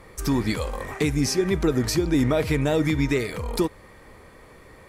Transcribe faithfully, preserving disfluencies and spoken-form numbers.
Estudio, edición y producción de imagen, audio y video.